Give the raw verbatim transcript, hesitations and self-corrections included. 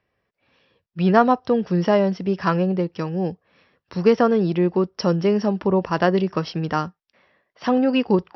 미남합동 군사연습이 강행될 경우 북에서는 이를 곧 전쟁 선포로 받아들일 것입니다. 상륙이 곧